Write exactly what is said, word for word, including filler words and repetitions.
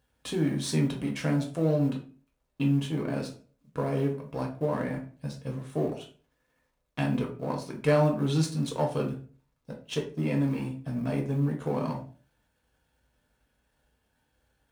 Two seem to be transformed into as brave a black warrior as ever fought, and it was the gallant resistance offered that checked the enemy and made them recoil.